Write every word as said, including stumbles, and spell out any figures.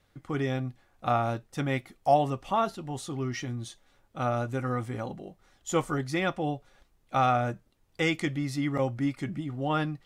put in uh, to make all the possible solutions uh, that are available. So for example, uh, A could be zero, B could be one.